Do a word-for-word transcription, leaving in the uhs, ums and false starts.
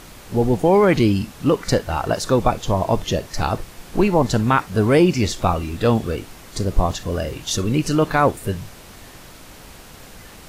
Well, we've already looked at that. Let's go back to our Object tab. We want to map the radius value, don't we, to the particle age. So we need to look out for